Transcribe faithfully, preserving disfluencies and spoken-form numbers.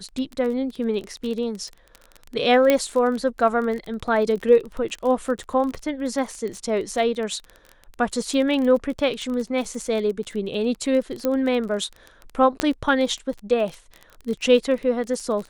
deep down in human experience. The earliest forms of government implied a group which offered competent resistance to outsiders, but assuming no protection was necessary between any two of its own members, promptly punished with death the traitor who had assaulted